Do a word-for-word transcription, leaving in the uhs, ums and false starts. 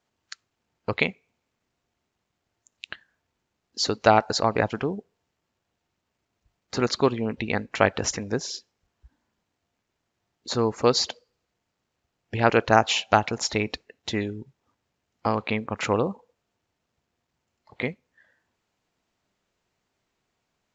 Okay, so that is all we have to do. So let's go to Unity and try testing this. So first we have to attach battle state to our game controller. Okay,